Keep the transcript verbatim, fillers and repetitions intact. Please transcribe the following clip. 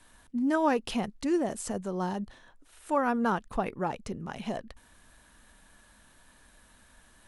"No, I can't do that," said the lad, "for I'm not quite right in my head."